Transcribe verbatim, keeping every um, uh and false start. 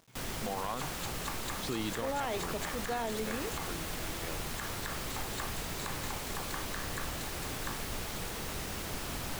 moron. So you don't like туда лени?